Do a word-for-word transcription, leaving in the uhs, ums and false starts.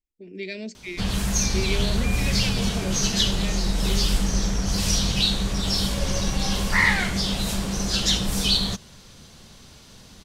Digamos que pidió, no pidió perdón, pero sí una manera de despedirse.